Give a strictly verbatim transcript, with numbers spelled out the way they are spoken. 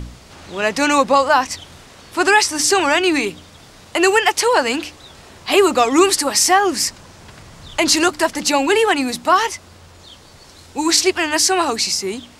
Well, I don't know about that. For the rest of the summer, anyway. In the winter too, I think. Hey, we got rooms to ourselves. And she looked after John Willie when he was bad. We were sleeping in a summer house, you see.